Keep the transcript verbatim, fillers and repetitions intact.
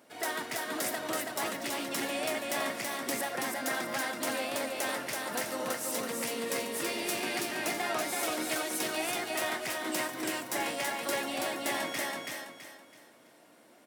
Мы с тобой покинем лето, безобразно в одно лето, в эту осень мы летим. Это осень, осень, это неоткрытая планета.